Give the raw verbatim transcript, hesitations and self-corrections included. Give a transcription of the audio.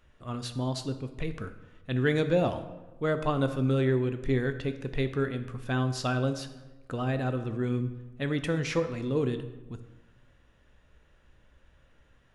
on a small slip of paper and ring a bell, whereupon a familiar would appear, take the paper in profound silence, glide out of the room, and return shortly loaded with